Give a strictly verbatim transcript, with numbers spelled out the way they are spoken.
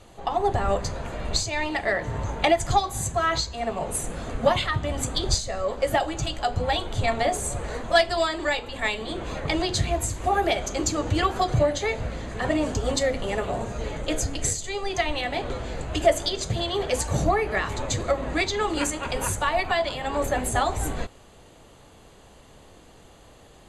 All about sharing the earth, and it's called Splash Animals. What happens each show is that we take a blank canvas, like the one right behind me, and we transform it into a beautiful portrait of an endangered animal. It's extremely dynamic because each painting is choreographed to original music inspired by the animals themselves.